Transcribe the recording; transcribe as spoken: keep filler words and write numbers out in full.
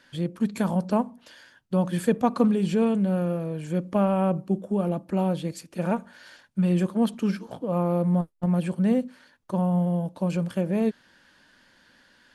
J'ai plus de quarante ans. Donc, je fais pas comme les jeunes, euh, je vais pas beaucoup à la plage, et cetera. Mais je commence toujours euh, ma, ma journée quand, quand je me réveille.